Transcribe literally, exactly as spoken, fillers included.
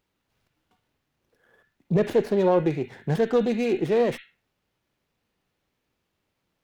Nepřeceňoval bych ji. Neřekl bych ji, že je